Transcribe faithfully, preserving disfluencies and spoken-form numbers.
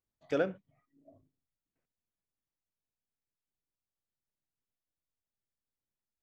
الكلام.